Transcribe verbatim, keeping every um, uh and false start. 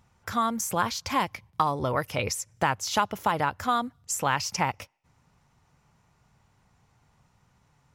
com slash tech, all lowercase. That's shopify.com slash tech.